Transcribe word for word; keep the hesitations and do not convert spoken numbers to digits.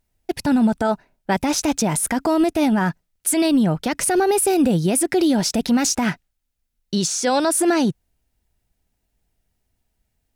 ンセプトのもと、私たちアスカ工務店は常にお客様目線で家づくりをしてきました。一生の住まい